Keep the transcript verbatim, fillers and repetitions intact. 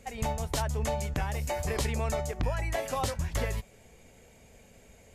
In uno stato militare reprimono che fuori dal coro chiedi